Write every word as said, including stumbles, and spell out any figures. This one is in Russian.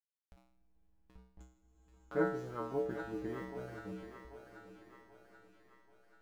Как заработать в игре Айвен?